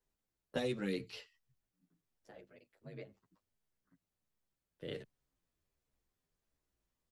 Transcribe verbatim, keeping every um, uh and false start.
Tiebreak. Tiebreak, muy bien. Pero